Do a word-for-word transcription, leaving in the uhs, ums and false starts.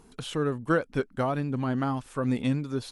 sort of grit that got into my mouth from the end of this